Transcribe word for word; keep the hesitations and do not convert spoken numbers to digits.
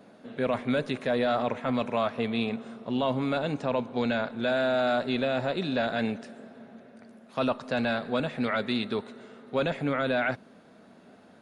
برحمتك يا أرحم الراحمين. اللهم أنت ربنا لا إله إلا أنت، خلقتنا ونحن عبيدك ونحن على عهدك